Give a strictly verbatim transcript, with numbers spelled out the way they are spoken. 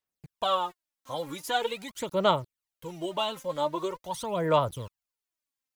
पा, हांव विचार लेगीत शकना, तो मोबायल फोनाबगर कसो वाडलो हाचो.